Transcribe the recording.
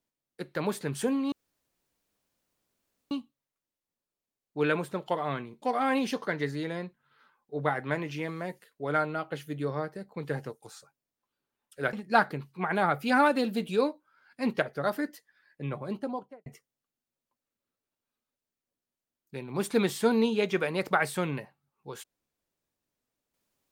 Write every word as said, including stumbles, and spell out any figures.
أنت مسلم سني ولا مسلم قرآني؟ قرآني شكرا جزيلا، وبعد ما نجي يمك ولا نناقش فيديوهاتك وانتهت القصة. لكن معناها في هذا الفيديو أنت اعترفت أنه أنت مرتد، لأن المسلم السني يجب أن يتبع السنة.